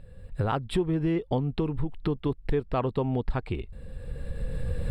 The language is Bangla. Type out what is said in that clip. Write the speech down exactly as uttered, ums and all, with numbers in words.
রাজ্যভেদে অন্তর্ভুক্ত তথ্যের তারতম্য থাকে।